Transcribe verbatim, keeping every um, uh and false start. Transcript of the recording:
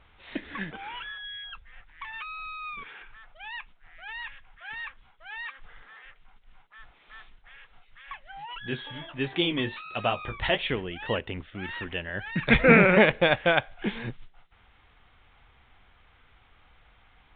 This this game is about perpetually collecting food for dinner.